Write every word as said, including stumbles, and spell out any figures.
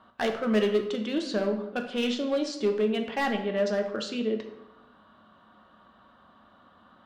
I permitted it to do so, occasionally stooping and patting it as I proceeded.